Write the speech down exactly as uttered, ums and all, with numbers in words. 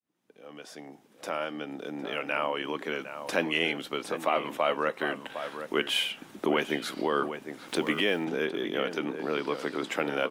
You know, missing time, and, and you know, now you look at it, ten games, but it's a five and five record, which the way things were to begin, it, you know, it didn't really look like it was trending that